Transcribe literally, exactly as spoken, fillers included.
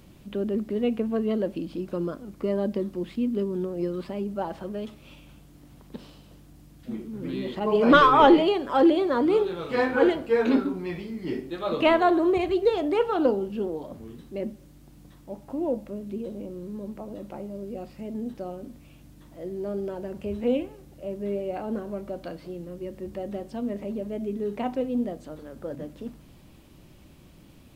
Entonces cree que fue la física, ma que era del posible, uno yo sai va sabe. Sabe ma alien, alien, alien. Che era l'umeriglie? Che era l'umeriglie, devo lo giuro. Occupe dire, non parle pas di accento, non nada che ve, e ona volta sì, ma vi ho detto, ma se io vedi il Catherine da sono cosa qui.